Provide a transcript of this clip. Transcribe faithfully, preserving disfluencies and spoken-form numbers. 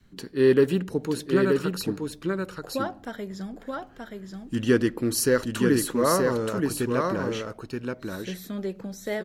Et la ville propose plein d'attractions. Quoi, par exemple Quoi, par exemple Il y a des concerts il tous y a les des soirs, concerts, tous les soirs, de la plage, à côté de la plage. Ce sont des concerts